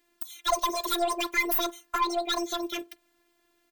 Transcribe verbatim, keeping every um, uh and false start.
I depend with you in my promise, and already regretting having come.